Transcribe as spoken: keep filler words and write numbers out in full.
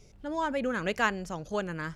แล้วเมื่อวานไปดูหนังด้วยกันสองคนนะนะ